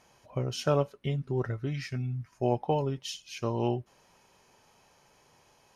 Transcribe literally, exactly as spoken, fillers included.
herself into revision for college, so